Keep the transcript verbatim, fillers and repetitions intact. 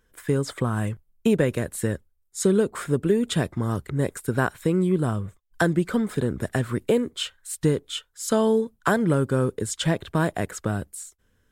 feels fly. eBay gets it. So look for the blue check mark next to that thing you love and be confident that every inch, stitch, sole, and logo is checked by experts.